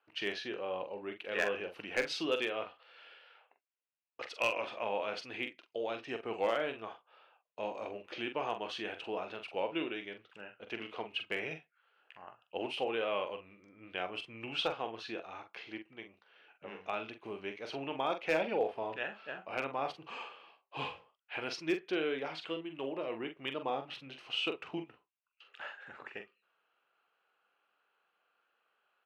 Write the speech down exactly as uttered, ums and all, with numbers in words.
Jesse og, og Rick allerede ja. her, fordi han sidder der og, og, og, og er sådan helt over alle de her berøringer, og, og hun klipper ham og siger, at han troede aldrig, han skulle opleve det igen, ja. at det ville komme tilbage. Ja. Og hun står der og, og nærmest nusser ham og siger, ah, klipningen er mm. aldrig gået væk. Altså hun er meget kærlig overfor ham, ja, ja. og han er meget sådan, oh, han er sådan lidt, øh, jeg har skrevet mine noter, og Rick minder meget om sådan lidt forsømt hund. Okay.